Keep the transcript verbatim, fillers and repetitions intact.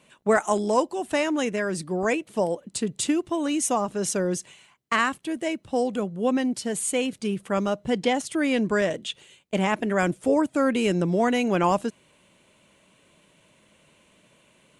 where a local family there is grateful to two police officers after they pulled a woman to safety from a pedestrian bridge. It happened around four thirty in the morning when officers